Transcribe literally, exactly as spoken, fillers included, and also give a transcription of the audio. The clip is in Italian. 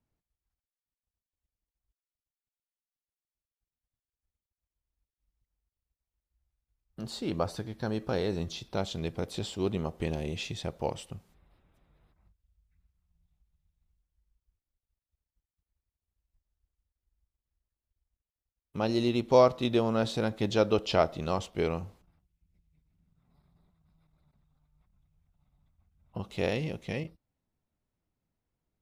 Sì, basta che cambi paese, in città c'è dei prezzi assurdi, ma appena esci sei a posto. Ma glieli riporti devono essere anche già docciati, no? Spero. Ok, ok.